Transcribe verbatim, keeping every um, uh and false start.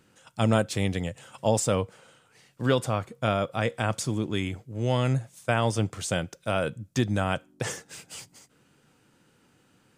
I'm not changing it. Also, real talk, uh, I absolutely one thousand percent uh, did not